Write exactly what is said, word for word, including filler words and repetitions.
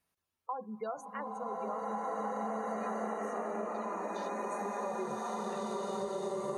آدیداس از ضایعات